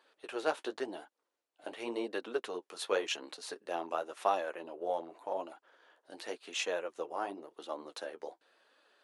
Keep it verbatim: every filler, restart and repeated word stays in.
It was after dinner, and he needed little persuasion to sit down by the fire in a warm corner and take his share of the wine that was on the table.